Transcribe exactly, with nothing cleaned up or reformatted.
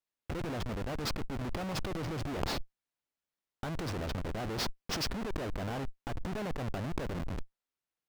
Pruebe las novedades que publicamos todos los días. Antes de las novedades, suscríbete al canal, activa la campanita del